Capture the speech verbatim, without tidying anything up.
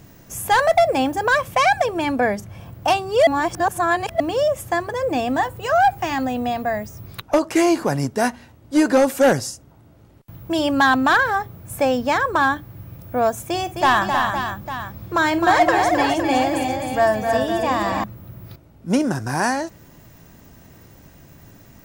some of the names of my family members. And you must assign me some of the name of your family members. Okay, Juanita, you go first. Mi mamá se llama Rosita. My mother's name is Rosita. Mi mamá